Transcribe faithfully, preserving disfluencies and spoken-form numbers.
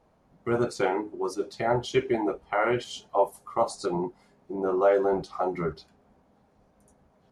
Bretherton was a township in the parish of Croston in the Leyland Hundred.